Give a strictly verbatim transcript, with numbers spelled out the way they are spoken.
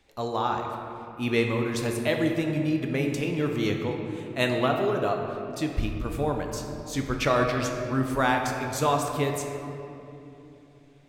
Alive. eBay Motors has everything you need to maintain your vehicle and level it up to peak performance. Superchargers, roof racks, exhaust kits,